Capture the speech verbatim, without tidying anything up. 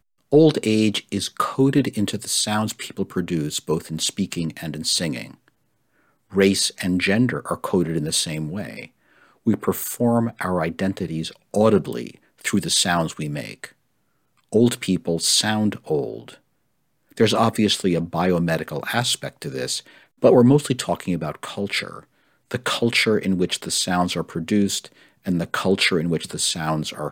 Old age is coded into the sounds people produce, both in speaking and in singing. Race and gender are coded in the same way. We perform our identities audibly through the sounds we make. Old people sound old. There's obviously a biomedical aspect to this, but we're mostly talking about culture, the culture in which the sounds are produced and the culture in which the sounds are